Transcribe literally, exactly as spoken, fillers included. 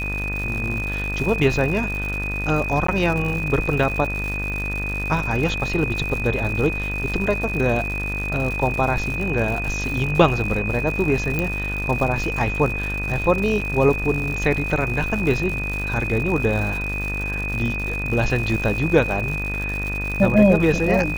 Hmm, cuma biasanya uh, orang yang berpendapat ah iOS pasti lebih cepat dari Android, itu mereka nggak uh, komparasinya nggak seimbang sebenarnya. Mereka tuh biasanya komparasi iPhone. iPhone nih walaupun seri terendah kan biasanya harganya udah di belasan juta juga kan. Nah mereka biasanya